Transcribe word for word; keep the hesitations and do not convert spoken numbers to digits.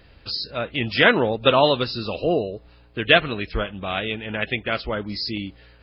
uh, in general, but all of us as a whole, they're definitely threatened by, and, and I think that's why we see